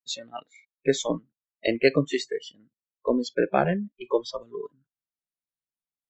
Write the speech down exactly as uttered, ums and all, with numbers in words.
professionals. Què són? En què consisteixen? Com es preparen i com s'avaluen?